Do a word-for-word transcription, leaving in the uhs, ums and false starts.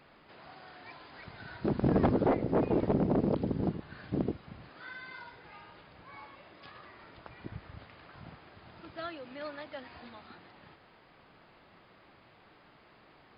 不知道有没有那个什么。